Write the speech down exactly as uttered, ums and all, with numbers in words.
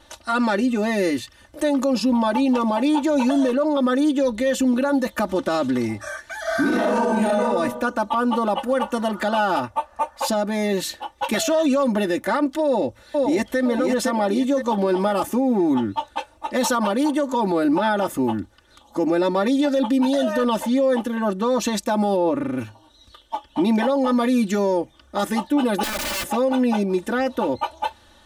Amarillo es. Tengo un submarino amarillo y un melón amarillo que es un gran descapotable. Míralo, míralo, está tapando la puerta de Alcalá. ¿Sabes que soy hombre de campo? Y este melón es amarillo como el mar azul. Es amarillo como el mar azul. Como el amarillo del pimiento nació entre los dos este amor. Mi melón amarillo, aceitunas de corazón y mi trato.